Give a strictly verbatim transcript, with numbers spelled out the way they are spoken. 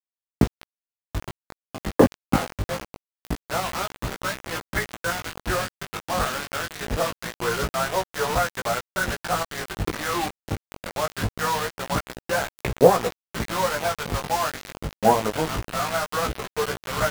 Wonderful. You ought to have it in the morning. Wonderful. I'll have Russell put it directly